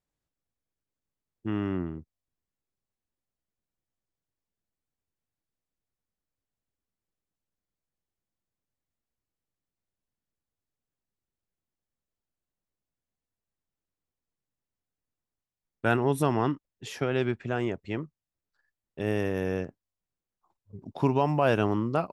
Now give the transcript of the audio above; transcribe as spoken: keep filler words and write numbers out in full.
Hmm. Ben o zaman şöyle bir plan yapayım. Ee, Kurban Bayramı'nda